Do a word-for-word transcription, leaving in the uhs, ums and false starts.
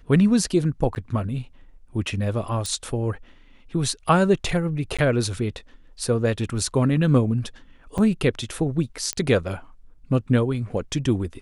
When he was given pocket money, which he never asked for, he was either terribly careless of it, so that it was gone in a moment, or he kept it for weeks together, not knowing what to do with it.